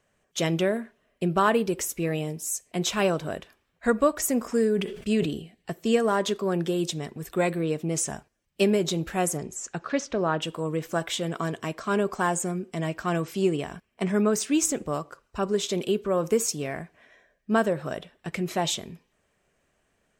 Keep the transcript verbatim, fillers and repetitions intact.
gender, embodied experience, and childhood. Her books include Beauty, a theological engagement with Gregory of Nyssa, Image and Presence, a Christological reflection on iconoclasm and iconophilia, and her most recent book, published in April of this year, Motherhood, a Confession.